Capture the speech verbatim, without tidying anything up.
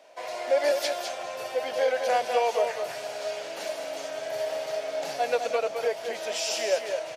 Maybe, maybe better time's over. I'm nothing but a big piece of shit.